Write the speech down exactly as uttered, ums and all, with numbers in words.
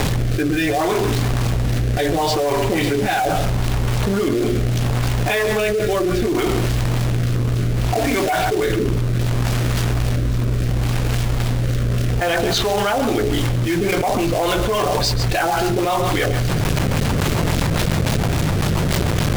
visiting our witness. I can also change the tabs to Ruben. And when I get bored with Ruben, I can go back to the wiki. And I can scroll around the wiki using the buttons on the Chronos to act as the mouse wheel.